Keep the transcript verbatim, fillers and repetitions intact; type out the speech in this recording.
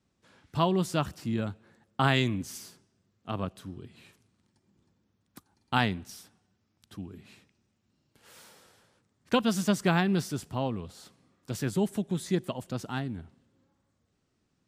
Paulus sagt hier, eins aber tue ich. Eins tue ich. Ich glaube, das ist das Geheimnis des Paulus, dass er so fokussiert war auf das eine.